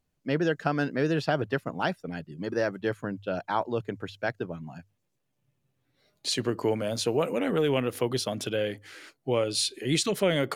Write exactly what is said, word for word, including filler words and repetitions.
maybe they're coming, maybe they just have a different life than I do. Maybe they have a different uh, outlook and perspective on life. Super cool, man. So what, what I really wanted to focus on today was, are you still following a